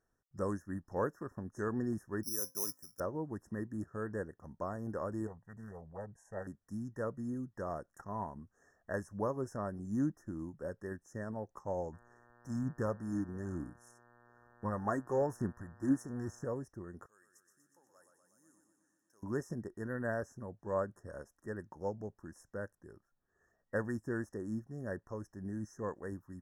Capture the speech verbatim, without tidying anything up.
Those reports were from Germany's Radio Deutsche Welle, which may be heard at a combined audio-video website d w dot com, as well as on YouTube at their channel called D W News. One of my goals in producing this show is to encourage people like you to listen to international broadcasts, get a global perspective. Every Thursday evening, I post a new shortwave report